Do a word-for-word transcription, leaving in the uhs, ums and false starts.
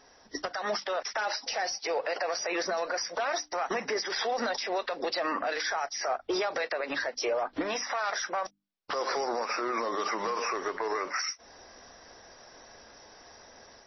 Потому что, став частью этого союзного государства, мы, безусловно, чего-то будем лишаться. И я бы этого не хотела. Ни с фаршем. Та форма союзного государства, которая